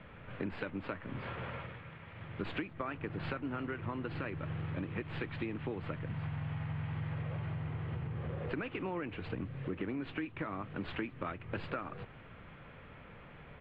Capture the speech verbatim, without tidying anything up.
in seven seconds. The street bike is a seven hundred Honda Sabre, and it hits sixty in four seconds. To make it more interesting, we're giving the street car and street bike a start.